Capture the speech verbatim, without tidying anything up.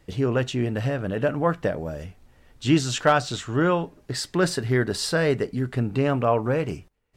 He'll let you into heaven. It doesn't work that way. Jesus Christ is real explicit here to say that you're condemned already.